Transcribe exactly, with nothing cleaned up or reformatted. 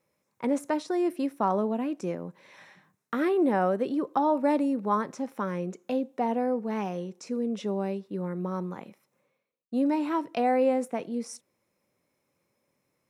And especially if you follow what I do, I know that you already want to find a better way to enjoy your mom life. You may have areas that you